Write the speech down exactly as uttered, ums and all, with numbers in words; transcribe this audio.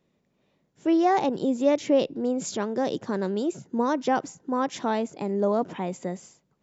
freer and easier trade means stronger economies more jobs more choice and lower prices